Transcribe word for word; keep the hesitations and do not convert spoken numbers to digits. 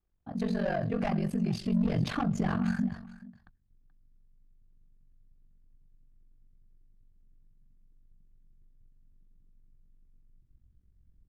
就是就感觉自己是演唱家。